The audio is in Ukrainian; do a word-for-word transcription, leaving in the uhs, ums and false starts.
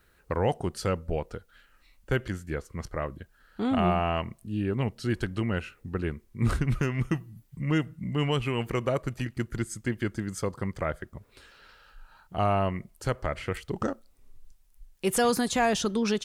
року це боти. Це піздець, насправді. Mm-hmm. А, і ну, ти так думаєш, блін, ми, ми, ми можемо продати тільки тридцять п'ять відсотків трафіку. А, це перша штука. І це означає, що дуже